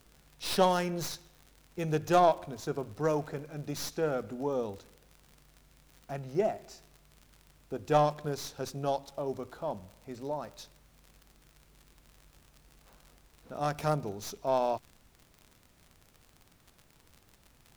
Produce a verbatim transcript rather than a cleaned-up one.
shines in the darkness of a broken and disturbed world. And yet, the darkness has not overcome his light. Now, our candles are